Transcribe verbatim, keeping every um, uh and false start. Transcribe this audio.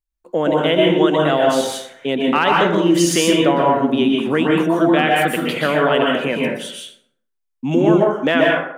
on anyone else, and I believe Sam Darnold will be a great quarterback for the Carolina Panthers. More, Matt.